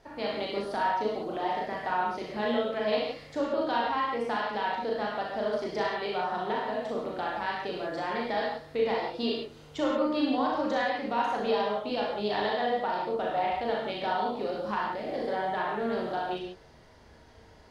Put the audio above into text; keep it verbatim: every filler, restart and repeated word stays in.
अपने कुछ साथियों को बुलाया तथा काम से घर लौट रहे छोटू काठार के साथ लाठी तथा पत्थरों से जानलेवा हमला कर छोटू काठार के मर जाने तक पिटाई की। छोटू की मौत हो जाने के बाद सभी आरोपी अपनी अलग अलग बाइकों पर बैठकर अपने गांवों की ओर भाग गए। इस दौरान ग्रामीणों ने उनका